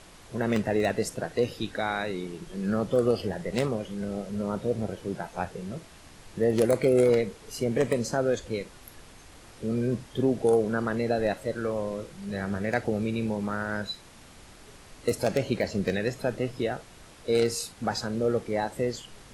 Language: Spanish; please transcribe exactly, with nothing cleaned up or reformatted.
una mentalidad estratégica y no todos la tenemos, no, no a todos nos resulta fácil, ¿no? Entonces yo lo que siempre he pensado es que un truco, una manera de hacerlo de la manera como mínimo más estratégica sin tener estrategia es basando lo que haces